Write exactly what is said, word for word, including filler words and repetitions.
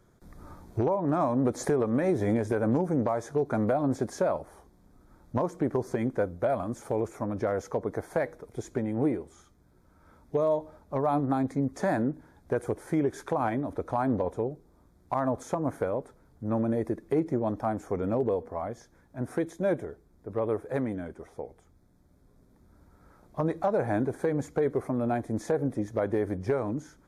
Long known but still amazing is that a moving bicycle can balance itself. Most people think that balance follows from a gyroscopic effect of the spinning wheels. Well, around nineteen ten, that's what Felix Klein of the Klein bottle, Arnold Sommerfeld, nominated eighty-one times for the Nobel Prize, and Fritz Noether, the brother of Emmy Noether, thought. On the other hand, a famous paper from the nineteen seventies by David Jones